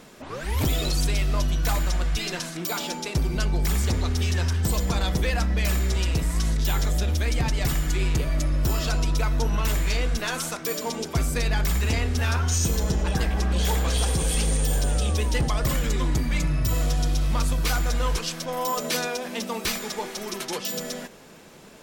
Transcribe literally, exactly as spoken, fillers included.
Se é nove e tal da matina, um gajo atento, nango, Rússia, platina, só para ver a pernice. Já reservei área V I P. Vou já ligar com uma rena, saber como vai ser a trena. Até porque vou passar consigo. Inventei barulho no bico, mas o brada não responde. Então digo com puro gosto.